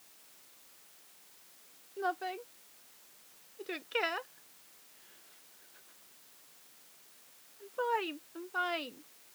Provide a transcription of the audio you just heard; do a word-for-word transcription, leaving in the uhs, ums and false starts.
Nothing. I don't care. I'm fine. I'm fine.